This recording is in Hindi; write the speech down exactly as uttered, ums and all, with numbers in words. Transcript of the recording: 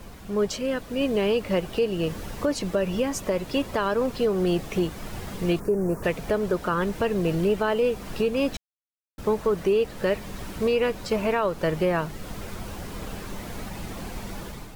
मुझे अपने नए घर के लिए कुछ बढ़िया स्तर की तारों की उम्मीद थी, लेकिन निकटतम दुकान पर मिलने वाले गिने चुने को देखकर मेरा चेहरा उतर गया।